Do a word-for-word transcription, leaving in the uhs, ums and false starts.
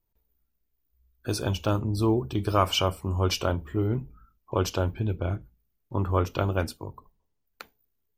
Es entstanden so die Grafschaften Holstein-Plön, Holstein-Pinneberg und Holstein-Rendsburg.